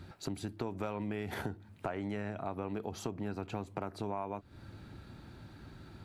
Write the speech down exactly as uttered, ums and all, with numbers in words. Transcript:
jsem si to velmi tajně a velmi osobně začal zpracovávat.